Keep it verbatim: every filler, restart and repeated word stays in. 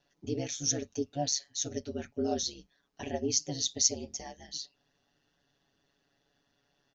diversos articles sobre tuberculosi a revistes especialitzades.